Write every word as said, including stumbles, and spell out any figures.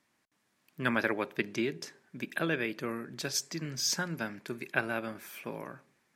No matter what we did, the elevator just didn't send them to the eleventh floor.